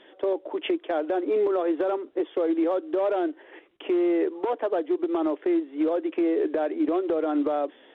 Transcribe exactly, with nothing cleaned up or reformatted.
تا کوچک کردن. این ملاحظه هم اسرائیلی ها دارن که با توجه به منافع زیادی که در ایران دارن و